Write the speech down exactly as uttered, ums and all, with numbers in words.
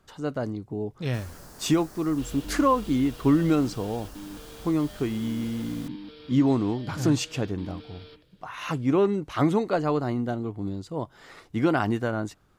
찾아다니고 예. 지역구를 무슨 트럭이 돌면서 홍영표 이, 이원우 낙선시켜야 된다고 막 이런 방송까지 하고 다닌다는 걸 보면서 이건 아니다라는